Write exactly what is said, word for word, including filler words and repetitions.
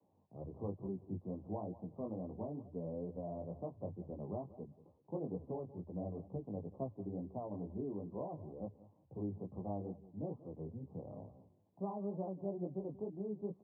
Uh, Detroit police chief James White confirming on Wednesday that a suspect has been arrested. According to sources, the man was taken into custody in Kalamazoo and brought here. Police have provided no further details. Drivers are getting a bit of good news this